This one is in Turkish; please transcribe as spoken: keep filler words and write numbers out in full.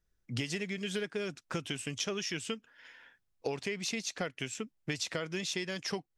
Geceni gündüzlere kadar katıyorsun, çalışıyorsun, ortaya bir şey çıkartıyorsun ve çıkardığın şeyden çok